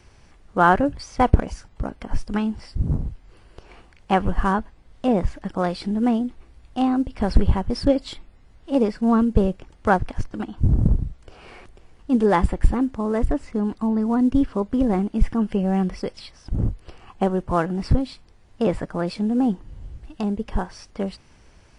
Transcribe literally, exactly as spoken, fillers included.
a lot of separate broadcast domains. Every hub is a collation domain, and because we have a switch, it is one big broadcast domain. In the last example, let's assume only one default V LAN is configured on the switches. Every port on the switch is a collation domain, and because there's